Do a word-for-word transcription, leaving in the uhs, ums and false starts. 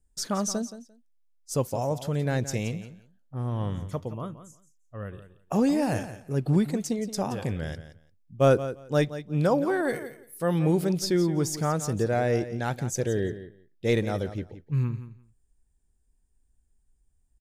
Wisconsin? So fall of twenty nineteen. Um, a couple months already. Oh yeah, like we continued talking, man. But like nowhere from moving to Wisconsin did I not consider dating other people. Mm-hmm.